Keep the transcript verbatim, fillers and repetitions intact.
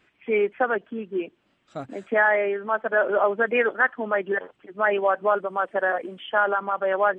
چې سبا کیږي چې ما سره او زه ډیر غټ امید لرم چې ما یو وادوال به ما سره ان شاء الله ما به یوازې